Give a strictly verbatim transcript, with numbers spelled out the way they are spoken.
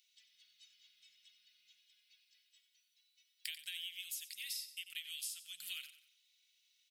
Когда явился князь и привел с собой гвардию,